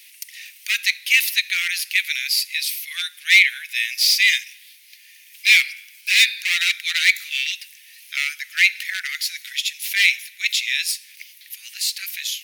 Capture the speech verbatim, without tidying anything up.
But the gift that God has given us is far greater than sin. Now, that brought up what I called uh, the great paradox of the Christian faith, which is, if all this stuff is